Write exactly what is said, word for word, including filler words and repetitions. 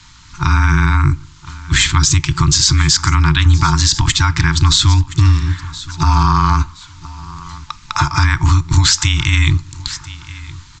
A už vlastně ke konci se mi skoro na denní bázi spouštěla krev z nosu. Mm. A, a, a je hustý i